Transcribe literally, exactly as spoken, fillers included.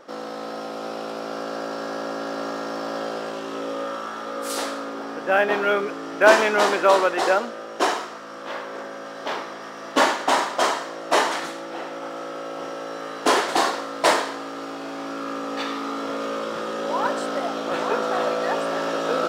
The dining room, dining room is already done.